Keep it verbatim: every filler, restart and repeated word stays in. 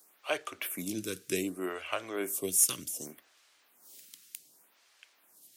I could feel that they were hungry for something.